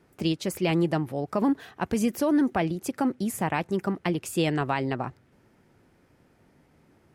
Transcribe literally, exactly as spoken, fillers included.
Встреча с Леонидом Волковым, оппозиционным политиком и соратником Алексея Навального.